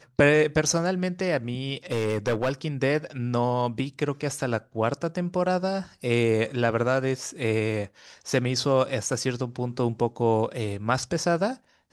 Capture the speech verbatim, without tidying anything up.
Pe- personalmente a mí eh, The Walking Dead no vi creo que hasta la cuarta temporada. Eh, la verdad es, eh, se me hizo hasta cierto punto un poco eh, más pesada.